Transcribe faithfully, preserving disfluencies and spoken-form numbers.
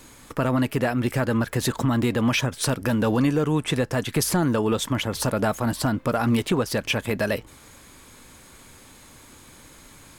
خبرونه کې د امریکا د مرکزی قوماندې د مشر څرګندونې لرو چې د تاجکستان له ولسمشر سره د افغانستان پر امنیتي وضعیت شخېدلی.